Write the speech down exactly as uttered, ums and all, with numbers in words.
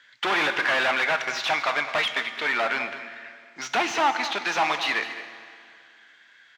Victoriile pe care le-am legat, că ziceam că avem paisprezece victorii la rând, îți dai seama că este o dezamăgire.